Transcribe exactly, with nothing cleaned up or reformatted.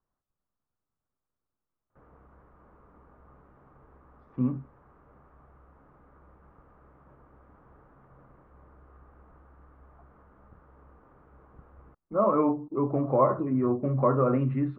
Sim. Não, eu, eu concordo, e eu concordo além disso.